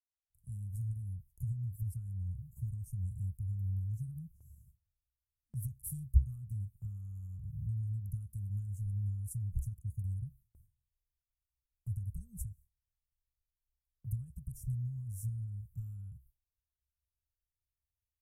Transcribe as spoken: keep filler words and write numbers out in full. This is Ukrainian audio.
І взагалі, кого ми вважаємо хорошими і поганими менеджерами. Які поради а, ми могли б дати менеджерам на самому початку кар'єри. А далі подивимося. Давайте почнемо з а,